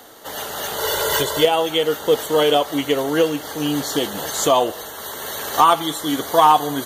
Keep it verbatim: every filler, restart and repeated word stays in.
Just the alligator clips right up, we get a really clean signal. So obviously the problem is